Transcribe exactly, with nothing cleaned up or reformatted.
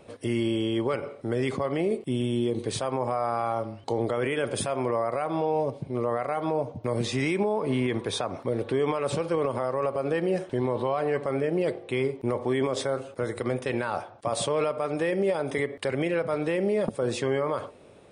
Y bueno, me dijo a mí y empezamos a... Con Gabriela empezamos, lo agarramos, nos lo agarramos, nos decidimos y empezamos. Bueno, tuvimos mala suerte porque nos agarró la pandemia. Tuvimos dos años de pandemia que no pudimos hacer prácticamente nada. Pasó la pandemia, antes que termine la pandemia, falleció mi mamá.